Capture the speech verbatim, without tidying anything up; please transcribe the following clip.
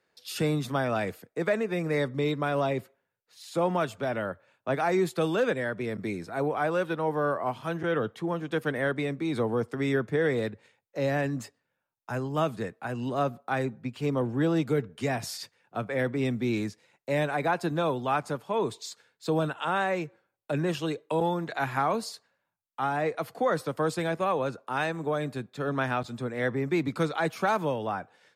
changed my life. If anything, they have made my life so much better. Like, I used to live in Airbnbs. I, I lived in over one hundred or two hundred different Airbnbs over a three-year period, and I loved it. I loved, I became a really good guest of Airbnbs, and I got to know lots of hosts. So when I initially owned a house, I, of course, the first thing I thought was, I'm going to turn my house into an Airbnb because I travel a lot.